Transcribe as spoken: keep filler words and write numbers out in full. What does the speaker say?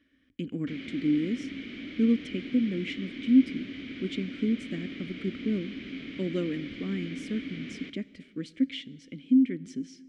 In order to do this, we will take the notion of duty, which includes that of a goodwill, although implying certain subjective restrictions and hindrances.